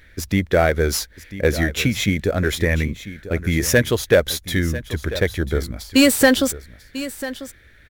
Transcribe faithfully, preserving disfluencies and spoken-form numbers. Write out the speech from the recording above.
This deep dive as, as your cheat sheet to understanding like the essential steps to, to protect your business. The essentials. The essentials.